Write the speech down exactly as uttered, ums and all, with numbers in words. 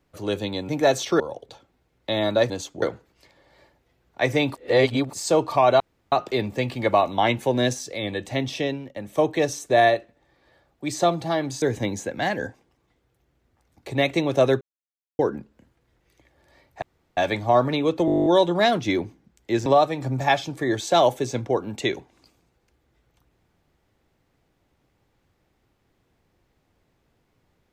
living in, I think that's true world. And I think this world, I think uh, you so caught up, up in thinking about mindfulness and attention and focus that we sometimes, there are things that matter. Connecting with other people is important. Having harmony with the world around you is love and compassion for yourself is important too.